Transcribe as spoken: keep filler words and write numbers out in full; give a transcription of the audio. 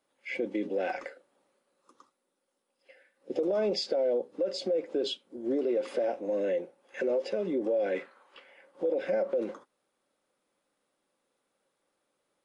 should be black. With the line style, let's make this really a fat line, and I'll tell you why. What'll happen